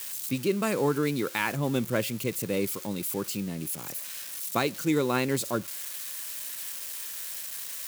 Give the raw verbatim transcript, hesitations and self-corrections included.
Begin by ordering your at-home impression kit today for only fourteen ninety-five. Byte Clear aligners are